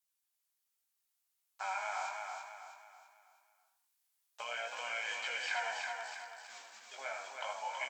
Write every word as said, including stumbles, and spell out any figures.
Tôi tôi chơi sang nhưng mà có một cái